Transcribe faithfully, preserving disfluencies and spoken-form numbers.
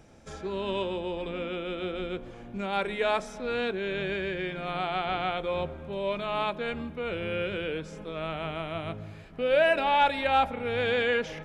Sole, un'aria serena dopo una tempesta, per aria fresca